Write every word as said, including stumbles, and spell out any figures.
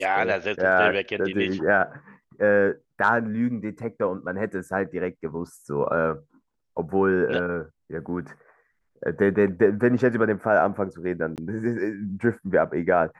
Ja, da setzt ja, wer kennt die nicht. Ja, äh, da ein Lügendetektor und man hätte es halt direkt gewusst, so. Äh, obwohl, ja, äh, ja gut, äh, der, der, der, wenn ich jetzt über den Fall anfange zu reden, dann driften wir ab, egal.